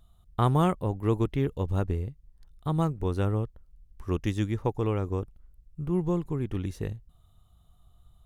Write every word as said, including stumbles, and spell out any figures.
আমাৰ অগ্ৰগতিৰ অভাৱে আমাক বজাৰত প্ৰতিযোগীসকলৰ আগত দুৰ্বল কৰি তুলিছে।